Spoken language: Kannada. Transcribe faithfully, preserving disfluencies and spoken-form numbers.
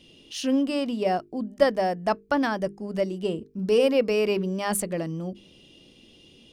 ಶೃಂಗೇರಿಯ ಉದ್ದದ ದಪ್ಪನಾದ ಕೂದಲಿಗೆ ಬೇರೆ ಬೇರೆ ವಿನ್ಯಾಸಗಳನ್ನು